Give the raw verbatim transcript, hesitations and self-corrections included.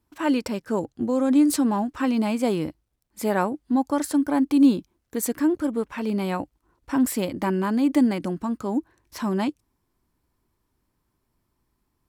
फालिथायखौ बर'दिन समाव फालिनाय जायो, जेराव मकर संक्रान्तिनि गोसोखां फोरबो फालिनायाव फांसे दाननानै दोननाय दंफांखौ सावनाय